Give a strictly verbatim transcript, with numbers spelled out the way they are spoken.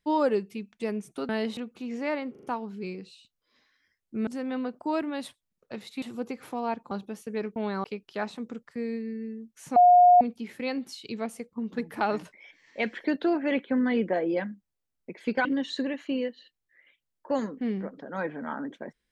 pôr, tipo, gente, todo, mas o que quiserem, talvez. Mas a mesma cor, mas a vestir, vou ter que falar com elas para saber com elas o que é que acham, porque são muito diferentes e vai ser complicado. É porque eu estou a ver aqui uma ideia, é que fica nas fotografias. Como, hum. pronto, a noiva normalmente vai